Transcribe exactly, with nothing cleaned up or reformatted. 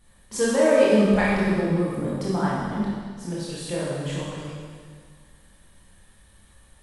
"It's a very impracticable movement, to my mind," said Mister Sterling shortly.